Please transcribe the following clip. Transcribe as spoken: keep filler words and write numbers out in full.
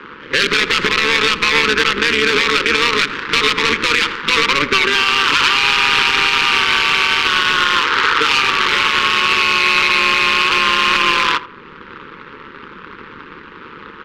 El pelotazo para Dorlan, Pavone de Magnelli, viene Dorlan, viene Dorlan, Dorlan por la victoria, Dorlan por la victoria.